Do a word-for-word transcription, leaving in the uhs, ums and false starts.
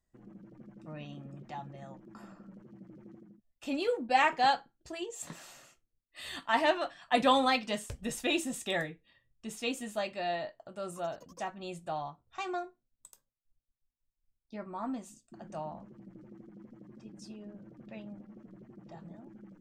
Bring the milk. Can you back up, please? I have- I don't like this. This face is scary. This face is like a those uh, Japanese doll. Hi, Mom. Your mom is a doll. Did you bring the milk?